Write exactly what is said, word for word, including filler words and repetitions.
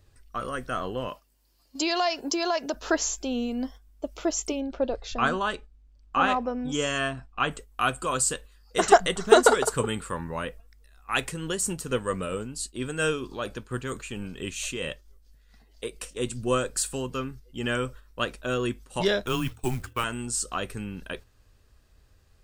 I like that a lot. Do you like do you like the pristine the pristine production? I like on I albums? Yeah, I I've got to say it it depends where it's coming from, right? I can listen to the Ramones even though like the production is shit. It it works for them, you know? Like early pop yeah. early punk bands I can